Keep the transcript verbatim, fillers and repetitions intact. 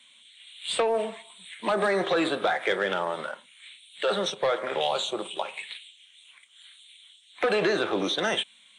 So my brain plays it back every now and then. Doesn't surprise me at all. I sort of like it. But it is a hallucination.